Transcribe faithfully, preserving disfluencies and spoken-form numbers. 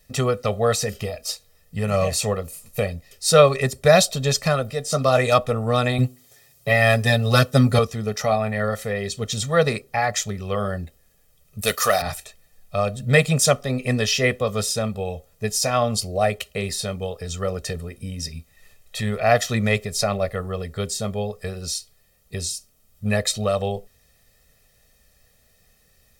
to it, the worse it gets, you know, okay. sort of thing. So it's best to just kind of get somebody up and running and then let them go through the trial and error phase, which is where they actually learn the craft. Uh, making something in the shape of a symbol that sounds like a symbol is relatively easy. To actually make it sound like a really good symbol is is next level.